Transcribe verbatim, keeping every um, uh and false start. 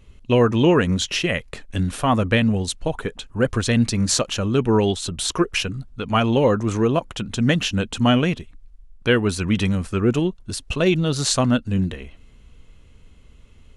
Lord Loring's cheque in Father Benwell's pocket, representing such a liberal subscription that my lord was reluctant to mention it to my lady. There was the reading of the riddle, as plain as the sun at noonday.